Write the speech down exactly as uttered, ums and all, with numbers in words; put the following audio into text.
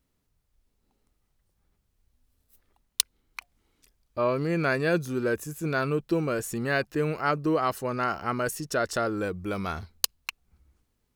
Ɔ mina nye du le titina nuto me si miate ŋu ado afɔ na amesitsatsa le blema.